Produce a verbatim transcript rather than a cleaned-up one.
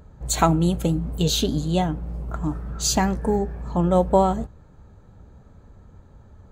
炒米粉也是一样，香菇、红萝卜